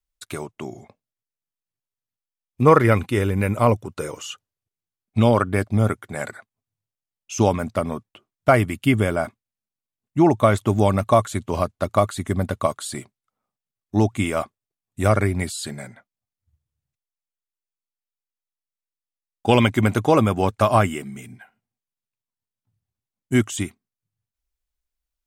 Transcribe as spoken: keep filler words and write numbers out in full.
laskeutuu. Norjankielinen alkuteos. Nordet Mörkner. Suomentanut Päivi Kivelä. Julkaistu vuonna kaksituhattakaksikymmentäkaksi. Lukija Jari Nissinen. kolmekymmentäkolme vuotta aiemmin. yksi.